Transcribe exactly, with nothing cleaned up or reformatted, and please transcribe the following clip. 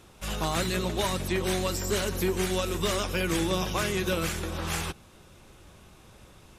عن الغاتئ والساتئ والباحر وحيدا